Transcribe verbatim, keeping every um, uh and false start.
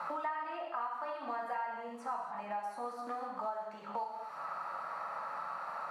फुलाले आफै मजा लिन्छ भनेर सोच्नु गल्ती हो।